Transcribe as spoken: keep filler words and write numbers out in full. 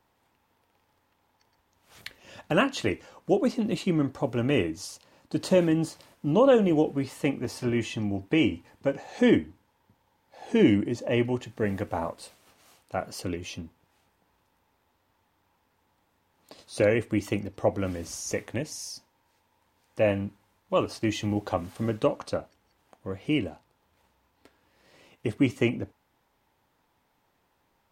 And actually, what we think the human problem is determines not only what we think the solution will be, but who, who is able to bring about that solution. So if we think the problem is sickness, then, well, the solution will come from a doctor or a healer. If we think the